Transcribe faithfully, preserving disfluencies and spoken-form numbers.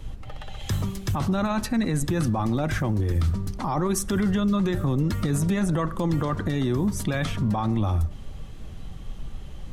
আপনারা আছেন এসবিএস বাংলার সঙ্গে। আরও স্টোরির জন্য দেখুন SBS dot com dot A you slash Bangla.